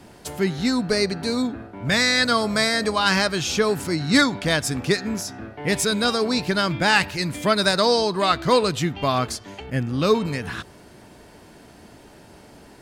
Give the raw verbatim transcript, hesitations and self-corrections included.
For you, baby dude. Man, oh man, do I have a show for you, cats and kittens. It's another week and I'm back in front of that old Rockola jukebox and loading it